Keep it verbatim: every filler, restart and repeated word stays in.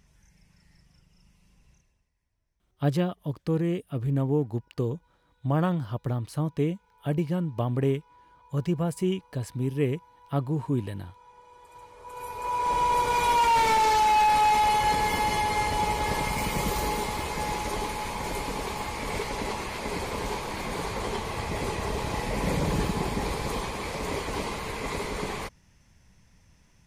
ᱟᱡᱟᱜ ᱚᱠᱛᱚᱨᱮ, ᱚᱵᱷᱤᱱᱚᱵᱚᱜᱩᱯᱛᱚ ᱢᱟᱲᱟᱝ ᱦᱟᱯᱲᱟᱢ ᱥᱟᱣᱛᱮ ᱟᱹᱰᱤᱜᱟᱱ ᱵᱟᱸᱵᱽᱲᱮ ᱚᱫᱷᱤᱵᱟᱥᱤ ᱠᱟᱥᱢᱤᱨ ᱨᱮ ᱟᱹᱜᱩ ᱦᱩᱭ ᱞᱮᱱᱟ ᱾